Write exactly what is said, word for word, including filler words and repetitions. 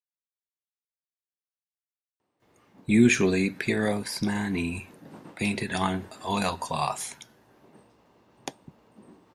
Usually Pirosmani painted on oilcloth.